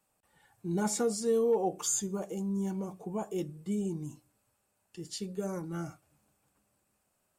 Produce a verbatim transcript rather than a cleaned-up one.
Nasazeewo okusiba ennyama kuba eddiini tekigaana.